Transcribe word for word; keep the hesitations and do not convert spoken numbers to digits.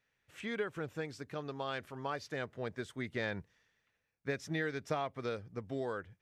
A few different things that come to mind from my standpoint this weekend that's near the top of the, the board.